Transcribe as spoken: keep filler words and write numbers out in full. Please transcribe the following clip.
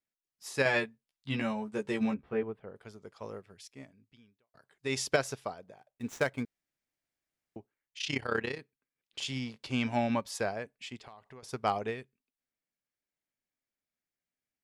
said, you know, that they wouldn't play with her because of the color of her skin being dark. They specified that. In second, she heard it. She came home upset. She talked to us about it.